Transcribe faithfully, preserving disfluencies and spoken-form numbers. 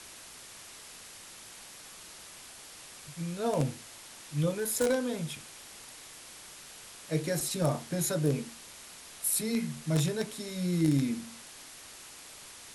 Não, não necessariamente. É que assim, ó, pensa bem. Se, imagina que